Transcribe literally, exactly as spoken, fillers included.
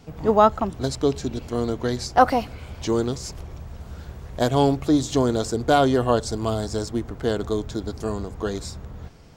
You're welcome. Let's go to the throne of grace. Okay. Join us. At home, please join us and bow your hearts and minds as we prepare to go to the throne of grace.